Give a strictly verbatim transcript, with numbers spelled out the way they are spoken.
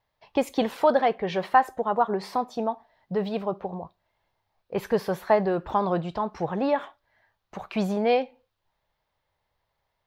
Qu'est-ce qu'il faudrait que je fasse pour avoir le sentiment de vivre pour moi? Est-ce que ce serait de prendre du temps pour lire, pour cuisiner,